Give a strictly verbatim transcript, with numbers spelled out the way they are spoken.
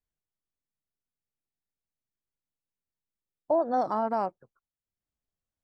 어, 나 알아.